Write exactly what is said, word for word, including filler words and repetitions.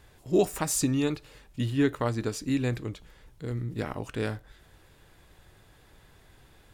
hochfaszinierend, wie hier quasi das Elend und ähm, ja auch der